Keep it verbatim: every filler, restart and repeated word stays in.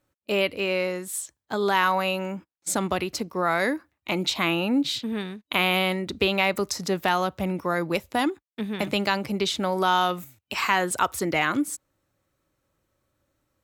It is allowing somebody to grow and change mm-hmm. and being able to develop and grow with them. Mm-hmm. I think unconditional love has ups and downs.